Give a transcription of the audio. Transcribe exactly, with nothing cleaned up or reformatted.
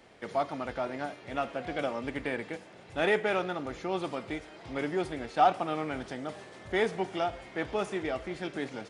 பார்க்க மறக்காதீங்க, ஏன்னா தட்டுக்கடை வந்துகிட்டே இருக்கு. நிறைய பேர் வந்து நம்ம ஷோஸை பற்றி உங்கள் ரிவ்யூஸ் நீங்கள் ஷேர் பண்ணணும்னு நினச்சிங்கன்னா ஃபேஸ்புக்கில் பெப்பர்ஸ் டிவி அஃபீஷியல் பேஜில்